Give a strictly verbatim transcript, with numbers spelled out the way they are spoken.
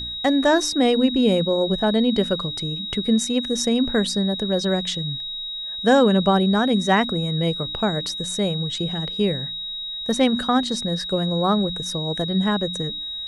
And thus may we be able, without any difficulty, to conceive the same person at the resurrection, though in a body not exactly in make or parts the same which he had here, the same consciousness going along with the soul that inhabits it,